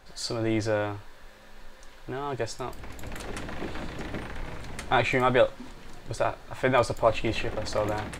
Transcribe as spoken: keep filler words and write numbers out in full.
Some of these are... No, I guess not. Actually, maybe... Was that? I think that was a Portuguese ship I saw there.